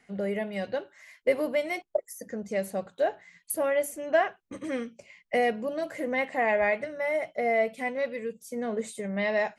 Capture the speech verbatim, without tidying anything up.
doyuramıyordum ve bu beni çok sıkıntıya soktu. Sonrasında e, bunu kırmaya karar verdim ve e, kendime bir rutin oluşturmaya ve